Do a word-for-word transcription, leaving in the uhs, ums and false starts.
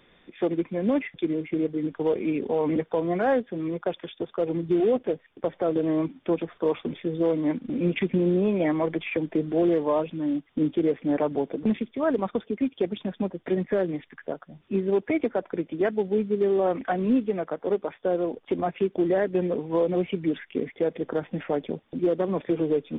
«Сон в летнюю ночь» Кирилла Серебренникова, и он мне вполне нравится. Но мне кажется, что, скажем, «Идиоты», поставленные тоже в прошлом сезоне, ничуть не менее, а может быть, в чем-то и более важная и интересная работа. На фестивале московские критики обычно смотрят провинциальные спектакли. Из вот этих открытий я бы выделила Онегина, который поставил Тимофей Кулябин в Новосибирске, в театре «Красный факел». Я давно слежу за этим